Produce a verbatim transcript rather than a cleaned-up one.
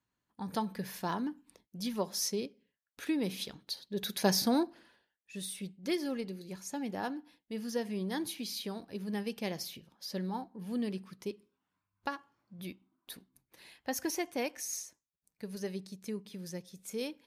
en tant que femme, divorcée, plus méfiante. De toute façon, je suis désolée de vous dire ça, mesdames, mais vous avez une intuition et vous n'avez qu'à la suivre. Seulement, vous ne l'écoutez pas du tout. Parce que cet ex que vous avez quitté ou qui vous a quitté,